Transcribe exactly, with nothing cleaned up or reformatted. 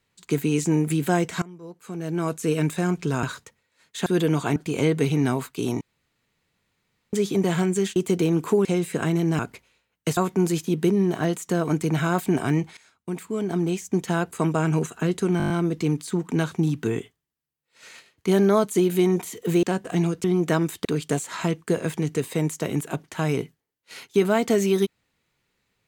gewesen, wie weit Hamburg von der Nordsee entfernt lag. Würde noch ein die Elbe hinaufgehen. Sich in der Hansestädte den Kohlhell für eine Nag. Es schauten sich die Binnenalster und den Hafen an und fuhren am nächsten Tag vom Bahnhof Altona mit dem Zug nach Niebüll. Der Nordseewind weht ein Hoteln dampft durch das halb geöffnete Fenster ins Abteil. Je weiter sie